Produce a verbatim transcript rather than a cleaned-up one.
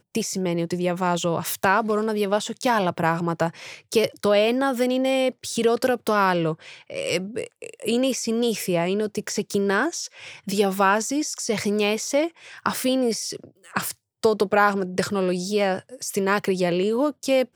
τι σημαίνει ότι διαβάζω αυτά, μπορώ να διαβάσω και άλλα πράγματα. Και το ένα δεν είναι χειρότερο από το άλλο. Ε, είναι η συνήθεια, είναι ότι ξεκινάς, διαβάζεις, ξεχνιέσαι, αφήνεις αυτό το πράγμα, την τεχνολογία στην άκρη για λίγο και